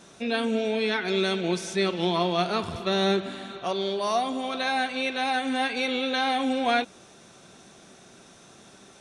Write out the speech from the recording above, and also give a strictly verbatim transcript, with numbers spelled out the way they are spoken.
إنه يعلم السر وأخفى الله لا إله إلا هو